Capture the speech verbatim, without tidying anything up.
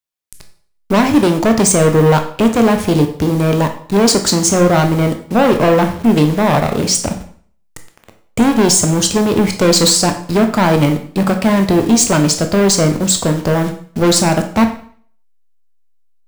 Wahidin kotiseudulla Etelä-Filippiineillä Jeesuksen seuraaminen voi olla hyvin vaarallista. Tiiviissä muslimiyhteisössä jokainen, joka kääntyy islamista toiseen uskontoon, voi saada tappaa